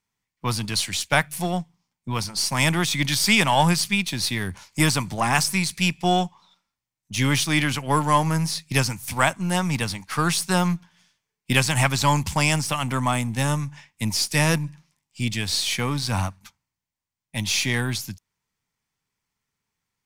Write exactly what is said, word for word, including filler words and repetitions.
He wasn't disrespectful. He wasn't slanderous. You could just see in all his speeches here, he doesn't blast these people, Jewish leaders or Romans. He doesn't threaten them. He doesn't curse them. He doesn't have his own plans to undermine them. Instead, he just shows up and shares the